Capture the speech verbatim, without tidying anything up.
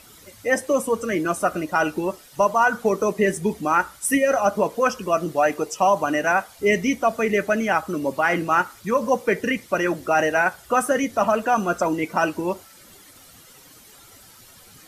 यस्तो सोच्नै नसक्ने खालको बबाल फोटो फेसबुकमा शेयर अथवा पोस्ट गर्नुभएको छ भनेर यदि तपाईले पनि आफ्नो मोबाइलमा यो गोप्य ट्रिक प्रयोग गरेर कसरी तहल्का मचाउने खालको